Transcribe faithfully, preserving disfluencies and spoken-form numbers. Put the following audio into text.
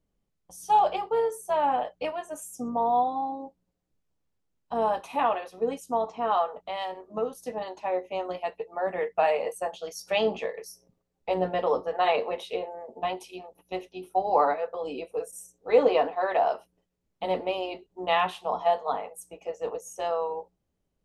So it was uh it was a small uh town. It was a really small town, and most of an entire family had been murdered by essentially strangers in the middle of the night, which in nineteen fifty-four, I believe, was really unheard of. And it made national headlines because it was so